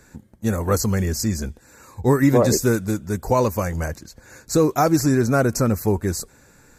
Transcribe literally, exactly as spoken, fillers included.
you know, WrestleMania season, or even right. just the, the, the qualifying matches. So obviously there's not a ton of focus